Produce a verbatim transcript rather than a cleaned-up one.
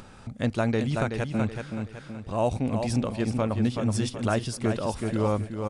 entlang der Lieferketten brauchen und die sind auf jeden Fall noch nicht in Sicht. Gleiches gilt auch für